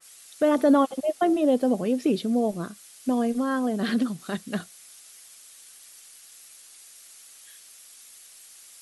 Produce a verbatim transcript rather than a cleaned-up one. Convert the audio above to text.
เวลาจะนอนไม่ค่อยมีเลยจะบอกว่ายี่สิบสี่ชั่วโมงอะน้อยมากเลยนะต่อวันนะ